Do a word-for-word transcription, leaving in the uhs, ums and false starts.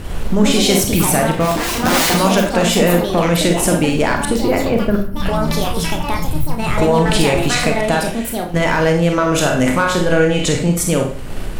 Musi się spisać, bo może ktoś pomyśleć sobie, ja przecież ja nie jestem... Łąki jakiś hektar. Łąki jakiś hektar, ale nie mam żadnych maszyn rolniczych, nic nie